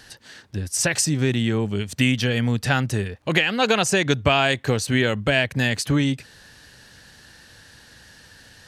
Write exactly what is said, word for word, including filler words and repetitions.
The sexy video with D J Mutante. Okay, I'm not gonna say goodbye, cause we are back next week.